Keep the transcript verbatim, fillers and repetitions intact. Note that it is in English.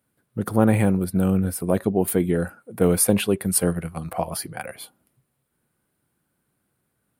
McLenaghan was known as a likable figure, though essentially conservative on policy matters.